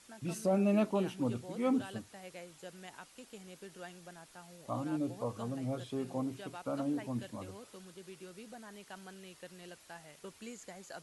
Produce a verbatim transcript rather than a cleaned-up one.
इतना Biz कम seninle ne क्या मुझे konuşmadık बहुत biliyor बुरा musun? लगता है गाइस जब मैं आपके कहने पे ड्राइंग बनाता हूँ और आप Tahmin et बहुत कम bakalım. लाइक Her करते şeyi हो। जब konuştuk. आप Ben कम hayır लाइक करते konuşmadık. हो तो मुझे वीडियो भी बनाने का मन नहीं करने लगता है। तो प्लीज गाइस